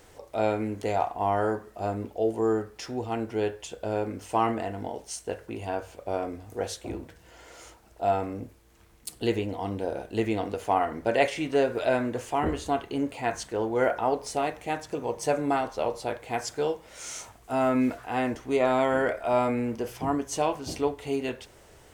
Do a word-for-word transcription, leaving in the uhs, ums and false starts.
Um, there are um, over two hundred um, farm animals that we have um, rescued, um, living on the living on the farm. But actually, the um, the farm is not in Catskill. We're outside Catskill, about seven miles outside Catskill, um, and we are um, the farm itself is located